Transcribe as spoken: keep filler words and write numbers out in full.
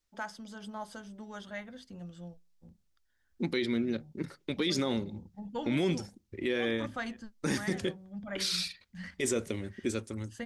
juntássemos as nossas duas regras, tínhamos um, Um país muito melhor. um, Um país um, não, um, um um mundo. mundo, E um mundo é- perfeito, não é? Um, um paraíso. Exatamente, exatamente. Sem